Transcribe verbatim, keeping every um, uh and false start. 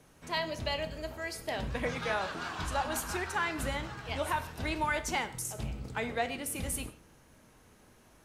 Time was better than the first, though. There you go. So that was two times in. Yes. You'll have three more attempts. Okay. Are you ready to see the sequence?